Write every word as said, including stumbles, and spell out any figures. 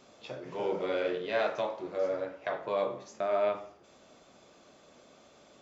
go over ya talk to her help her out with stuff